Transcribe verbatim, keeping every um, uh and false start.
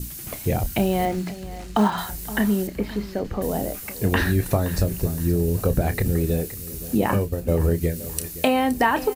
Yeah. And, oh, I mean, it's just so poetic. And when you find something, you'll go back and read it yeah. over and over again. And that's what